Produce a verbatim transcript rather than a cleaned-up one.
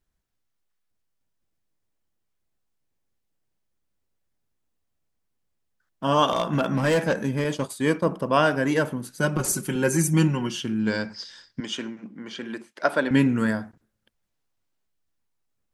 اه ما ما هي هي شخصيتها بطبعها جريئة في المسلسلات، بس في اللذيذ منه، مش ال مش ال مش اللي تتقفل منه يعني.